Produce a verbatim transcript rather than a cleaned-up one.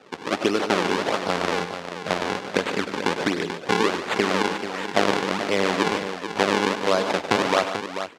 if you listen to this, um, uh, that's interesting to you. It's hearing, um, and it's like a